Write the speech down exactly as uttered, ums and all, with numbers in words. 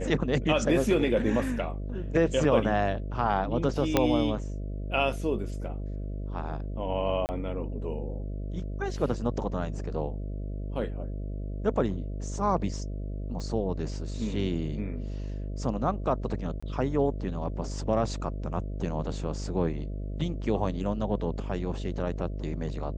ですよね。あ、ですよねが出ますか。ですよね。はい。私はそう思います。あ、そうですか。はい。ああ、なるほど。一回しか私乗ったことないんですけど、はいはい。やっぱりサービスもそうですし、うんうん、その何かあった時の対応っていうのがやっぱ素晴らしかったなっていうのは私はすごい臨機応変にいろんなことを対応していただいたっていうイメージがあっ